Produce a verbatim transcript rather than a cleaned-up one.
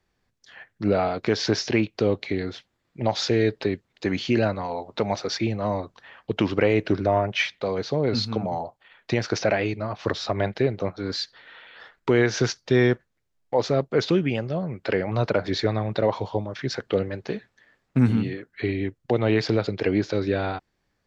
la que es estricto, que es, no sé, te, te vigilan o tomas así, ¿no? O tus break, tus lunch, todo eso es Ujú. como tienes que estar ahí, ¿no? Forzosamente. Entonces, pues este, o sea, estoy viendo entre una transición a un trabajo home office actualmente. Y Ujú. eh, bueno, ya hice las entrevistas, ya